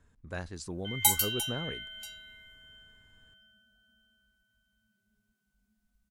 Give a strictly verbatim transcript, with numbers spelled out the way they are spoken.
That is the woman who Herbert married.